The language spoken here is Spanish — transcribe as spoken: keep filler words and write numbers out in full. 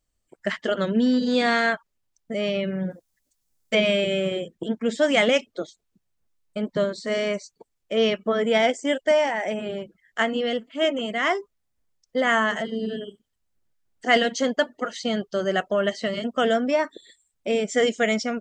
gastronomía, em, de incluso dialectos. Entonces, eh, podría decirte eh, a nivel general, la, el, o sea, el ochenta por ciento de la población en Colombia eh, se diferencian